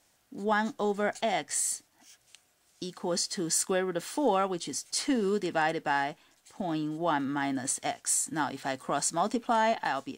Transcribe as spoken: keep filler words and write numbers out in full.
one over x equals to square root of four, which is two, divided by zero point one minus x. Now, if I cross multiply, I'll be